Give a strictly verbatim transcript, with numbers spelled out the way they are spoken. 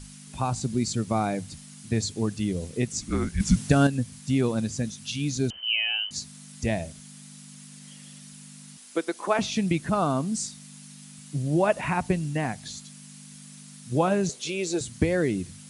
possibly survived this ordeal. It's uh, it's a done deal in a sense. Jesus yeah. is dead. But the question becomes, what happened next? Was Jesus buried?